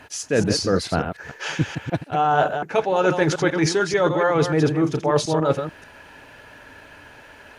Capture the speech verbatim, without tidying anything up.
Instead, the Spurs fan. uh, a couple other things quickly. Sergio Aguero has made his move to Barcelona.